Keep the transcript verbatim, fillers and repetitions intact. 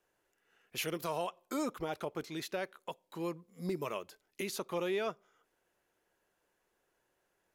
És nem tudom, ha ők már kapitalisták, akkor mi marad? Észak-Korea?